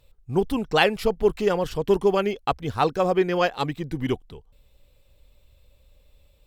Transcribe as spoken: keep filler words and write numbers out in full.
নতুন ক্লায়েন্ট সম্পর্কে আমার সতর্কবাণী আপনি হালকাভাবে নেওয়ায় আমি কিন্তু বিরক্ত।